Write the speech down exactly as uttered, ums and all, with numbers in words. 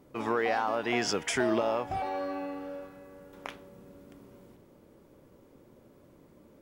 Of realities of true love.